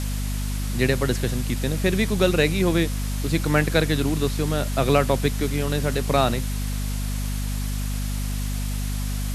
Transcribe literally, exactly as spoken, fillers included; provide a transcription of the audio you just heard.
ਜਿਹੜੇ ਆਪਾਂ ਡਿਸਕਸ਼ਨ ਕੀਤੇ ਨੇ। ਫਿਰ ਵੀ ਕੋਈ ਗੱਲ ਰਹਿ ਗਈ ਹੋਵੇ ਤੁਸੀਂ ਕਮੈਂਟ ਕਰਕੇ ਜ਼ਰੂਰ ਦੱਸਿਓ। ਮੈਂ ਅਗਲਾ ਟੌਪਿਕ, ਕਿਉਂਕਿ ਉਹਨੇ ਸਾਡੇ ਭਰਾ ਨੇ